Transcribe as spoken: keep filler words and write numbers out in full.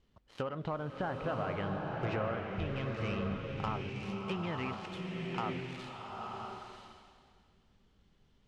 Så de tar den säkra vägen och gör ingenting alls. Ingen risk alls.